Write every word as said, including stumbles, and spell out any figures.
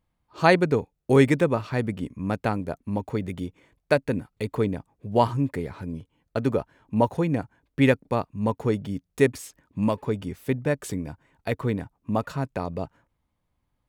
ꯍꯥꯏꯕꯗꯣ ꯑꯣꯏꯒꯗꯕ ꯍꯥꯏꯕꯒꯤ ꯃꯇꯥꯡꯗ ꯃꯈꯣꯏꯗꯒꯤ ꯇꯠꯇꯅ ꯑꯩꯈꯣꯏꯅ ꯋꯥꯍꯪ ꯀꯌꯥ ꯍꯪꯉꯤ ꯑꯗꯨꯒ ꯃꯈꯣꯏꯅ ꯄꯤꯔꯛꯄ ꯃꯈꯣꯏꯒꯤ ꯇꯤꯞꯁ ꯃꯈꯣꯏꯒꯤ ꯐꯤꯗꯕꯦꯛꯁꯤꯡꯅ ꯑꯩꯈꯣꯏꯅ ꯃꯈꯥ ꯇꯥꯕ